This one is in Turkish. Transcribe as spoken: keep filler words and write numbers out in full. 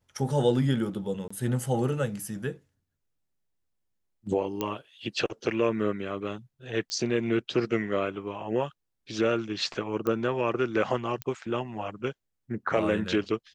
Çok havalı geliyordu bana o. Senin favorin hangisiydi? Vallahi hiç hatırlamıyorum ya ben. Hepsine nötrdüm galiba ama güzeldi işte. Orada ne vardı? Leonardo falan vardı. Aynen. Michelangelo.